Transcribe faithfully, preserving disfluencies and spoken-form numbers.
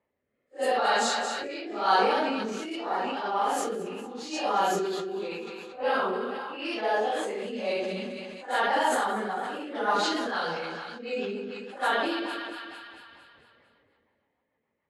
ਸਰਪੰਚ ਤੇ ਵਾਲਿਆਂ ਦੀ ਦੂਸਰੀ ਭਾਰੀ ਆਵਾਜ਼ ਸੁਣੀ ਉੱਚੀ ਆਵਾਜ਼ ਵਿੱਚ ਬੋਲੇ, ਭਰਾਵੋ ਇਹ ਗੱਲ ਸਹੀ ਹੈ ਕਿ ਸਾਡਾ ਸਾਹਮਣਾ ਇੱਕ ਰਾਸ਼ਦ ਨਾਲ ਹੈ। ਮੇਰੀ ਸਾਡੀ